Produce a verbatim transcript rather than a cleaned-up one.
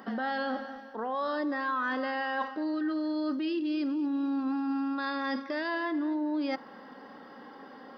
بل ران على قلوبهم ما كانوا يعملون